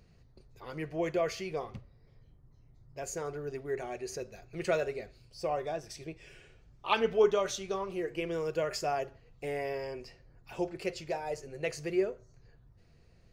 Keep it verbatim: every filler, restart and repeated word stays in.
I'm your boy Darshigon. That sounded really weird how I just said that. Let me try that again. Sorry, guys. Excuse me. I'm your boy Darshigon here at Gaming on the Dark Side, and I hope to catch you guys in the next video.